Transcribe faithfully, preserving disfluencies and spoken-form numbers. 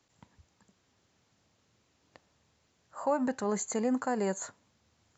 хоббит властелин колец